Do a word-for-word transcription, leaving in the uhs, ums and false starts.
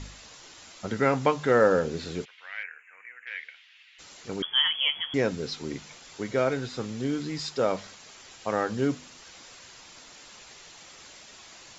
Underground Bunker. This is your proprietor, Tony Ortega. And we again this week. We got into some newsy stuff on our new